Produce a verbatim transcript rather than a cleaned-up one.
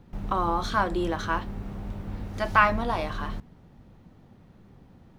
อ๋อข่าวดีเหรอคะจะตายเมื่อไหร่อะคะ